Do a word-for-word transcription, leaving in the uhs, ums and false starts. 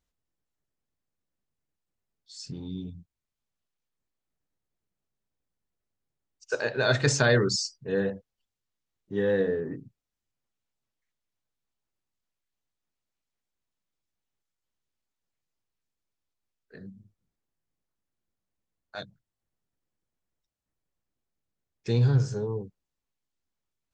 Sim. É, acho que é Cyrus. É, e é, é, tem razão.